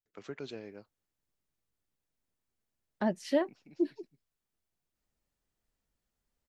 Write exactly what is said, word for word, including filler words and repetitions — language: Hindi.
प्रॉफिट हो जाएगा। अच्छा।